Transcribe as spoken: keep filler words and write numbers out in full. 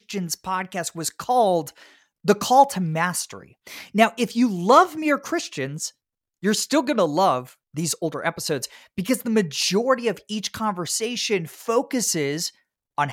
Christian's podcast was called The Call to Mastery. Now, if you love Mere Christians, you're still going to love these older episodes because the majority of each conversation focuses on